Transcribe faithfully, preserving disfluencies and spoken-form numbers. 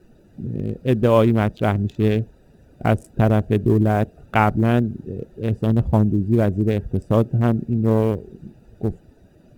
ادعایی مطرح میشه از طرف دولت. قبلا احسان خاندوزی وزیر اقتصاد هم این رو گفت